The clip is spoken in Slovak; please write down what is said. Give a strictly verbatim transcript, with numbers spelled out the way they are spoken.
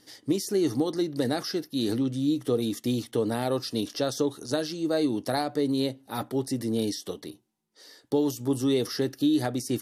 Myslí v modlitbe na všetkých ľudí, ktorí v týchto náročných časoch zažívajú trápenie a pocit neistoty. Povzbudzuje všetkých, aby si v